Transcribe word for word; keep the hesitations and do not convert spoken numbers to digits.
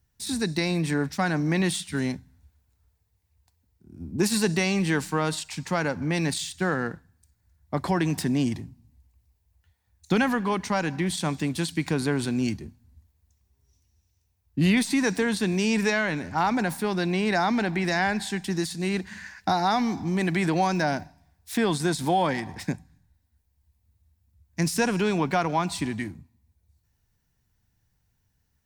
This is the danger of trying to ministry. This is a danger for us to try to minister according to need. Don't ever go try to do something just because there's a need. You see that there's a need there, and I'm going to fill the need. I'm going to be the answer to this need. I'm going to be the one that fills this void. Instead of doing what God wants you to do.